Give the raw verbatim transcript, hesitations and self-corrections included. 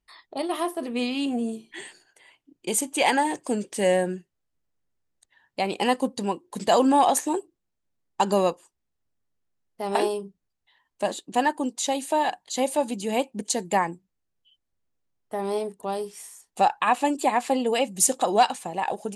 ايه اللي حصل بيبيني؟ يا ستي انا كنت يعني انا كنت م... كنت اول مره اصلا اجربه. حلو. تمام. فش- فانا كنت شايفه شايفه فيديوهات بتشجعني. تمام كويس. فعارفه انت عارفه اللي واقف بثقه واقفه لا وخدي